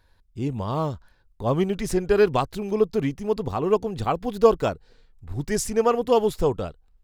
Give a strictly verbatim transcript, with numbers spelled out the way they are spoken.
এ মা! কমিউনিটি সেন্টারের বাথরুমগুলোর তো রীতিমতো ভালোরকম ঝাড়পোঁছ দরকার। ভূতের সিনেমার মতো অবস্থা ওটার।